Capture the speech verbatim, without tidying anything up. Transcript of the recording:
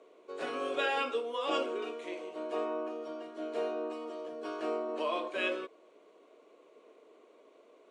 Prove I'm the one who can walk that